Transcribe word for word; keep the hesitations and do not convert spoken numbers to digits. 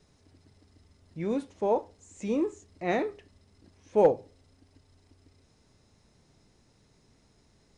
used for since and for.